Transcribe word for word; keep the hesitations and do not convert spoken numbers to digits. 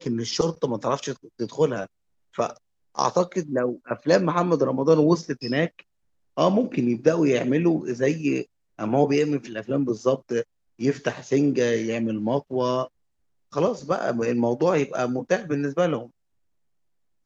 ان الشرطه ما تعرفش تدخلها. فاعتقد لو افلام محمد رمضان وصلت هناك اه ممكن يبداوا يعملوا زي اما هو بيعمل في الافلام بالظبط، يفتح سنجه يعمل مطوه، خلاص بقى الموضوع يبقى متاح بالنسبه لهم.